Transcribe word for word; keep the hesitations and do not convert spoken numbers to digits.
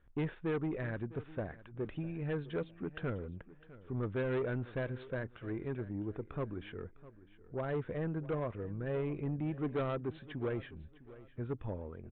if there be added the fact that he has just returned from a very unsatisfactory interview with a publisher, wife and a daughter may indeed regard the situation as appalling.